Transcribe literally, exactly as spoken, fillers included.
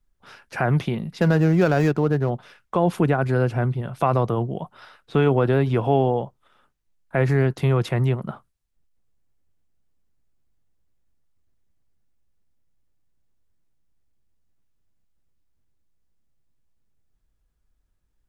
产品，现在就是越来越多这种高附加值的产品发到德国，所以我觉得以后还是挺有前景的。